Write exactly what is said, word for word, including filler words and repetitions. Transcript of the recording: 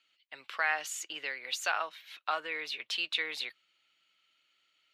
impress either yourself, others, your teachers, your